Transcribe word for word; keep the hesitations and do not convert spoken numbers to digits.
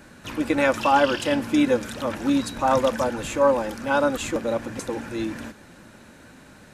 We can have five or ten feet of, of weeds piled up on the shoreline, not on the shore, but up against the, the